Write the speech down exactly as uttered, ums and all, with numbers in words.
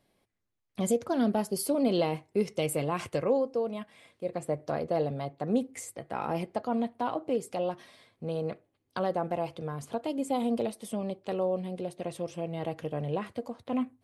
Ja sitten kun ollaan päästy suunnilleen yhteiseen lähtöruutuun ja kirkastettua itsellemme, että miksi tätä aihetta kannattaa opiskella, niin aletaan perehtymään strategiseen henkilöstösuunnitteluun henkilöstöresurssoinnin ja rekrytoinnin lähtökohtana.